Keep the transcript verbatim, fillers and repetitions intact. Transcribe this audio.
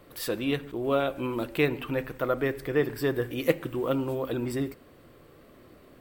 اقتصادية، وكانت هناك طلبات كذلك زادة يأكدوا أنه الميزانية